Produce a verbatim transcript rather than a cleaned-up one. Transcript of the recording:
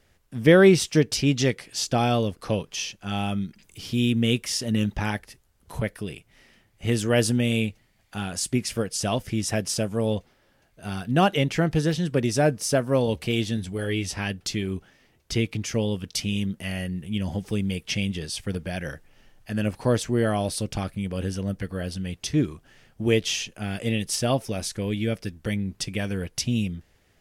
very strategic style of coach. Um, he makes an impact quickly. His resume uh, speaks for itself. He's had several, uh, not interim positions, but he's had several occasions where he's had to take control of a team and, you know, hopefully make changes for the better. And then, of course, we are also talking about his Olympic resume too, which uh, in itself, Lesko, you have to bring together a team